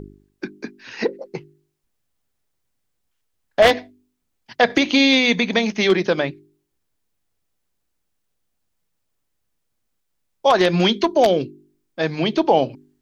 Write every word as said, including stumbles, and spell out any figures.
É, é pique Big Bang Theory também. Olha, é muito bom. É muito bom.